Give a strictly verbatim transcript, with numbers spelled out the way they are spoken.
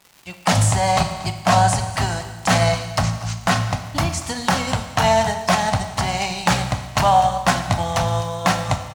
You could say it was a good day, at least a little better than the day in Baltimore.